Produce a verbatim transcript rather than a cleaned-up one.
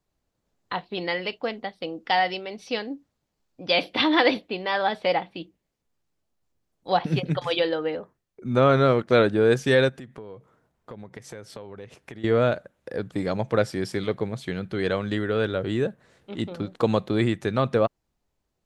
A final de cuentas, en cada dimensión ya estaba destinado a ser así, o así es como yo lo veo. No, no, claro, yo decía era tipo como que se sobreescriba, eh, digamos por así decirlo, como si uno tuviera un libro de la vida y tú, Ujú. como tú dijiste, no, te vas.